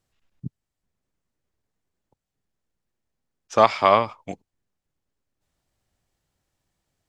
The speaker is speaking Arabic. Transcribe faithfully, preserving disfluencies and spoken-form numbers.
صح اه.